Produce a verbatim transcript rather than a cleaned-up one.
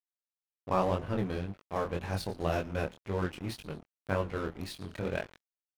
While on honeymoon, Arvid Hasselblad met George Eastman, founder of Eastman Kodak.